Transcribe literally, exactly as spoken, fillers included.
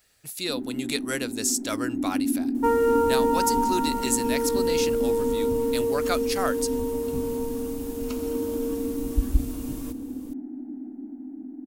Feel when you get rid of this stubborn body fat. Now, what's included is an explanation overview and workout charts